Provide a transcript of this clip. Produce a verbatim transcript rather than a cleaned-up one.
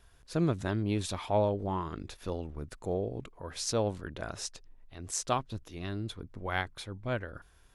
Some of them used a hollow wand filled with gold or silver dust, and stopped at the ends with wax or butter.